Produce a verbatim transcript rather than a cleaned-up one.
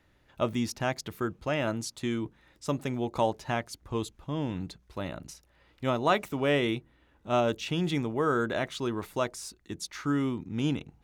of these tax-deferred plans to something we'll call tax-postponed plans. You know, I like the way uh, changing the word actually reflects its true meaning.